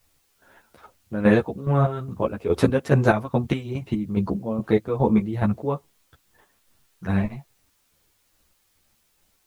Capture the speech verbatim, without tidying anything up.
Lần đấy là cũng ờ, gọi là kiểu chân đất chân giáo vào công ty ấy, thì mình cũng có cái cơ hội mình đi Hàn Quốc đấy.